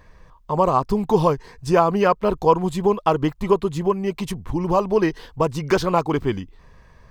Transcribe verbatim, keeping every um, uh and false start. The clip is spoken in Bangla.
আমার আতঙ্ক হয় যে আমি আপনার কর্মজীবন আর ব্যক্তিগত জীবন নিয়ে কিছু ভুলভাল বলে বা জিজ্ঞাসা না করে ফেলি।